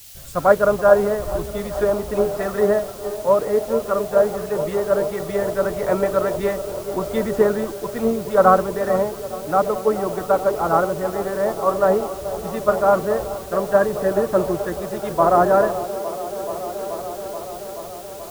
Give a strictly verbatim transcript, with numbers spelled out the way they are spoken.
सफाई कर्मचारी है उसकी भी स्वयं इतनी सैलरी है, और एक कर्मचारी जिसने बीए कर रखी है, बीएड कर रखी है, एमए कर रखी है, उसकी भी सैलरी उतनी ही इसी आधार पर दे रहे हैं। ना तो कोई योग्यता का आधार पर सैलरी दे रहे हैं और ना ही किसी प्रकार से कर्मचारी सैलरी संतुष्ट है। किसी की बारह हज़ार है,